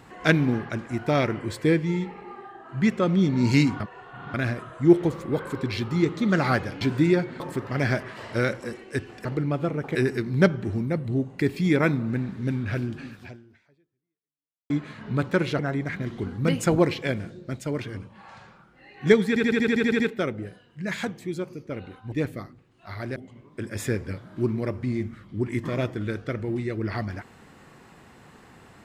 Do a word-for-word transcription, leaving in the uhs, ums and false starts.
أنه الإطار الأستاذي بطميمه معناها يوقف وقفة الجدية كما العادة، جدية وقفة معناها بالمضرة نبهوا نبهوا كثيرا من من هال ما ترجع علينا نحن الكل. ما نتصورش أنا ما نتصورش أنا لا وزير التربية لا حد في وزارة التربية مدافع على الأساتذة والمربين والإطارات التربوية والعمل.